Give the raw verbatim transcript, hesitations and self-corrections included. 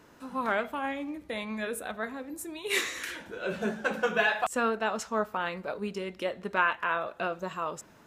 horrifying thing that has ever happened to me. The bat. So that was horrifying, but we did get the bat out of the house.